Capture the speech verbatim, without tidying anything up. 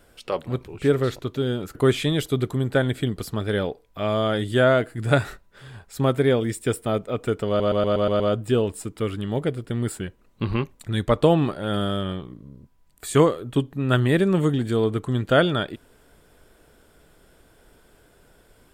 штабно вот получилось. Первое, что ты... Такое ощущение, что документальный фильм посмотрел. А я, когда смотрел, естественно, от, от этого отделаться тоже не мог от этой мысли. Угу. Ну и потом э, все тут намеренно выглядело документально.